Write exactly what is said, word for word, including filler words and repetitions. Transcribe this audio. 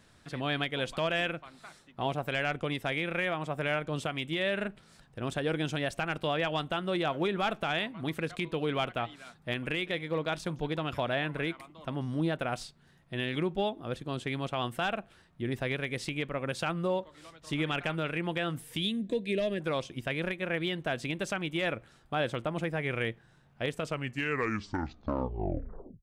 Se mueve Michael Storer. Vamos a acelerar con Izaguirre. Vamos a acelerar con Samitier. Tenemos a Jorgensen y a Stannard todavía aguantando. Y a Will Barta, ¿eh? Muy fresquito Will Barta. Enric hay que colocarse un poquito mejor, ¿eh? Enric, estamos muy atrás en el grupo. A ver si conseguimos avanzar. Y un Izaguirre que sigue progresando. Sigue marcando el ritmo. Quedan cinco kilómetros. Izaguirre que revienta. El siguiente es Samitier. Vale, soltamos a Izaguirre. Ahí está Samitier. Ahí está.